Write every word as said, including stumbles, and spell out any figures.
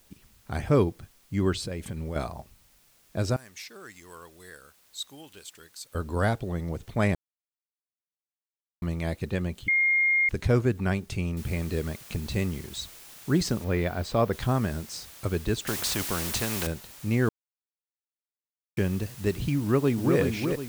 I hope you are safe and well. As I am sure you are aware, school districts are grappling with planning academic year. The COVID nineteen pandemic continues. Recently, I saw the comments of a district superintendent near that he really wished really, really